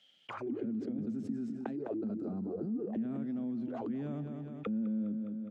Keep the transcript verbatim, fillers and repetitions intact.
Das ist dieses Einwandererdrama, ne? Ja, genau, Südkorea. Äh,